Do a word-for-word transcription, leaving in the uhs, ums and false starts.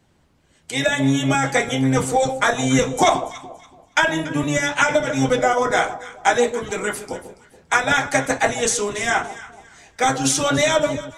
kila nyima ka nyinne fo aliye ko anin dunya adama di be dawoda alaykum birrifq ala kata aliye soneya katu soneya